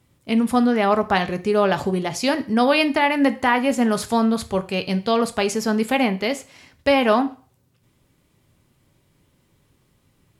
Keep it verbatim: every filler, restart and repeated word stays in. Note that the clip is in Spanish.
en un fondo de ahorro para el retiro o la jubilación. No voy a entrar en detalles en los fondos porque en todos los países son diferentes, pero